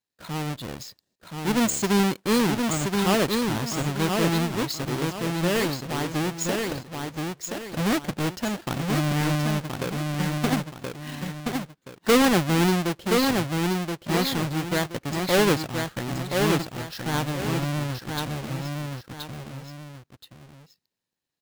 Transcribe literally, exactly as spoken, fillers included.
colleges, colleges. even sitting in even on sitting a college in course at a local university has been very widely accepted. Widely accepted. And that could be a ton of fun. Go on a raining vacation. Go on a raining vacation. National Geographic is always offering, always offering travel, travel, travel.